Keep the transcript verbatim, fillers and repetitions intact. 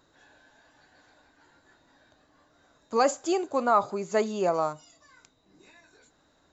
пластинку нахуй заела